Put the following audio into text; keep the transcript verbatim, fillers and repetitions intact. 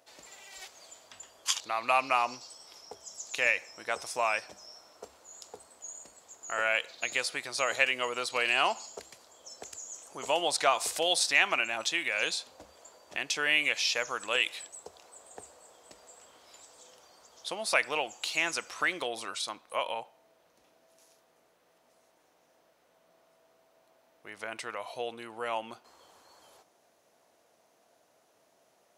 Nom nom nom. Okay, we got the fly. Alright, I guess we can start heading over this way now. We've almost got full stamina now too, guys. Entering a Shepherd Lake. It's almost like little cans of Pringles or something. Uh-oh. We've entered a whole new realm.